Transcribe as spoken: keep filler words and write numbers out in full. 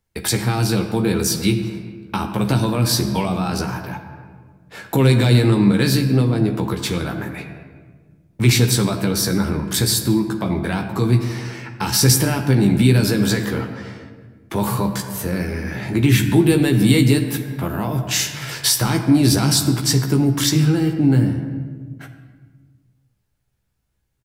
Přecházel podél zdi a protahoval si bolavá záda. Kolega jenom rezignovaně pokrčil rameny. Vyšetřovatel se nahnul přes stůl k panu Drábkovi a se strápeným výrazem řekl: Pochopte, když budeme vědět proč, státní zástupce k tomu přihlédne.